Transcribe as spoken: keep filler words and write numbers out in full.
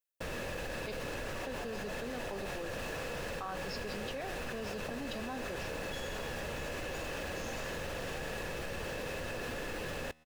КСДПны колдобойт, а тескерисинче КСДПны жаман көрүшөт.